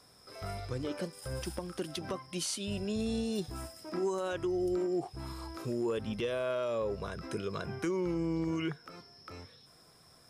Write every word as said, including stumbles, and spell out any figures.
Banyak ikan cupang terjebak di sini. Waduh, wadidaw, mantul mantul.